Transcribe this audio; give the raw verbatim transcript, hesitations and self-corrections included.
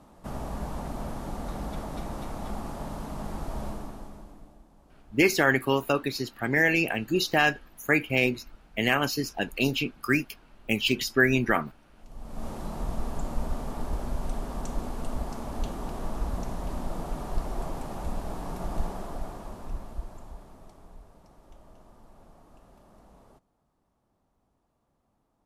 This article focuses primarily on Gustav Freytag's analysis of ancient Greek and Shakespearean drama.